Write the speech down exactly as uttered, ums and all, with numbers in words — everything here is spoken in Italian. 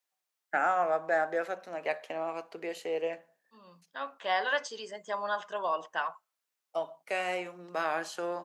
Ciao, vabbè, abbiamo fatto una chiacchiera, m'ha fatto piacere. Mh, okay, allora ci risentiamo un'altra volta. Okay, un bacio.